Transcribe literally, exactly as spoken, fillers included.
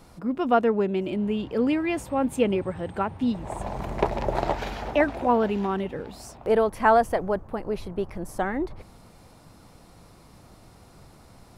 A group of other women in the Elyria-Swansea neighborhood got these air quality monitors. It'll tell us at what point we should be concerned.